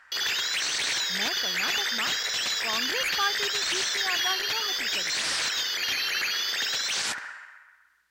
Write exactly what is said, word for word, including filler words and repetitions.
મેં કર્ણાટકમાં કોંગ્રેસ પાર્ટીની જીતની આગાહી નહોતી કરી.